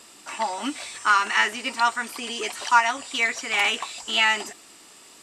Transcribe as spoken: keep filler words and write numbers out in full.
home. Um, as you can tell from C D, it's hot out here today, and